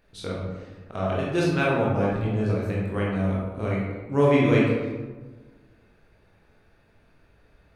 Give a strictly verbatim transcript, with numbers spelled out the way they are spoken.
So, uh, it doesn't matter what my opinion is, I think right now, like, Roe v. Like